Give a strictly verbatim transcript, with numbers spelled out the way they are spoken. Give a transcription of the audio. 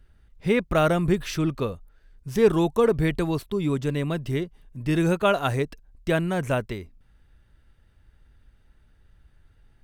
हे प्रारंभिक शुल्क, जे रोकड भेटवस्तू योजनेमध्ये दीर्घकाळ आहेत, त्यांना जाते.